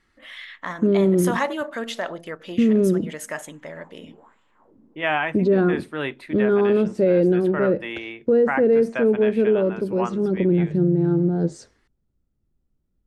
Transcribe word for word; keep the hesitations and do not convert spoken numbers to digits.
Um, mm. And so how do you approach that with your patients mm. when you're discussing therapy? Yeah, I think ya. that there's really two no, definitions. No sé, there's, there's no, sort of the puede ser esto, puede ser lo otro, puede ser una combinación de ambas.